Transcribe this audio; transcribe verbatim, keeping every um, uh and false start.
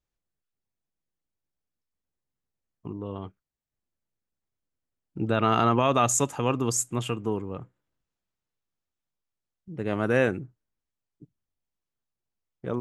الله. ده انا انا بقعد على السطح برضه بس اتناشر دور بقى. ده جمدان. يلا.